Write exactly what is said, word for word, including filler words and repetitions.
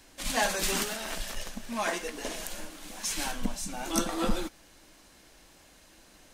Nerede durma? Muayede de. Aslan, aslan.